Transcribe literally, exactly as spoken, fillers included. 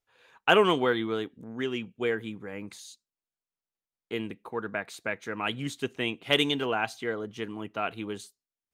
I don't know where he really, really where he ranks in the quarterback spectrum. I used to think heading into last year, I legitimately thought he was